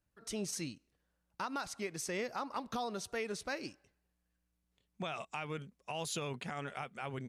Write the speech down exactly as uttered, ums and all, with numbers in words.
thirteenth seed. I'm not scared to say it. I'm, I'm calling a spade a spade. Well, I would also counter. I, I would